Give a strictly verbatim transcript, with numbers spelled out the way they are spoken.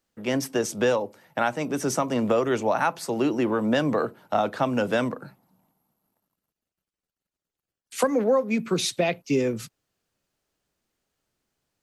against this bill. And I think this is something voters will absolutely remember uh, come November. From a worldview perspective,